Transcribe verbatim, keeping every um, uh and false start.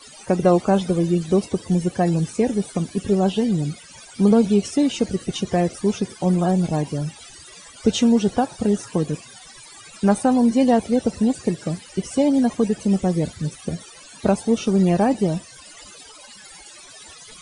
когда у каждого есть доступ к музыкальным сервисам и приложениям, многие все еще предпочитают слушать онлайн-радио. Почему же так происходит? На самом деле ответов несколько, и все они находятся на поверхности. Прослушивание радио